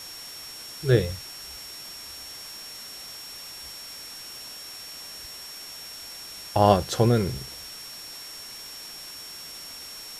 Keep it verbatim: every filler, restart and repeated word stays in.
네. 아, 저는